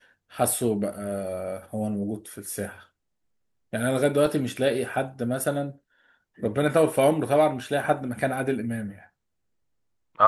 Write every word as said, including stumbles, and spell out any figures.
حاسه بقى هو الموجود في الساحة. يعني انا لغايه دلوقتي مش لاقي حد مثلا، ربنا يطول في عمره طبعا، مش لاقي حد مكان عادل امام يعني.